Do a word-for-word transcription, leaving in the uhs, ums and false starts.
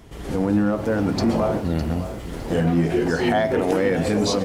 And when you're up there in the tee box, mm-hmm. and you, you're hacking away and hitting some